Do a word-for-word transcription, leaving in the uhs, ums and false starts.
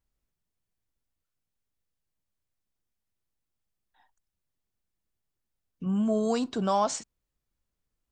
Muito, nossa.